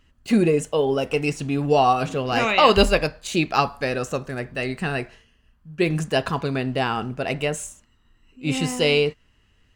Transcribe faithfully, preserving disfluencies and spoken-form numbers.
two days old, like it needs to be washed, or like, oh, yeah. oh there's like a cheap outfit or something like that. You kind of like brings the compliment down. But I guess you yeah. should say